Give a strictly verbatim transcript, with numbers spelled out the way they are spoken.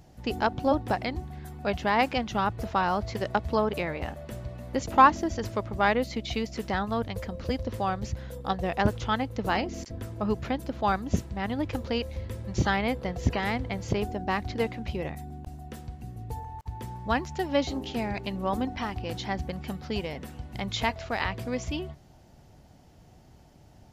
the Upload button or drag and drop the file to the Upload area. This process is for providers who choose to download and complete the forms on their electronic device, or who print the forms, manually complete and sign it, then scan and save them back to their computer. Once the Vision Care enrollment package has been completed and checked for accuracy,